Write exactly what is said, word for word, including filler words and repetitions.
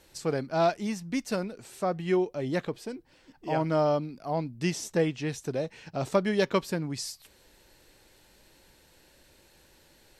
for them. Uh, he's beaten Fabio uh, Jakobsen yeah. on um, on this stage yesterday. Uh, Fabio Jakobsen with